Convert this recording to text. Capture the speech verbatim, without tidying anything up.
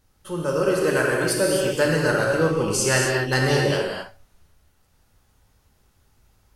Fundadores de la revista digital de narrativa policial La Negra.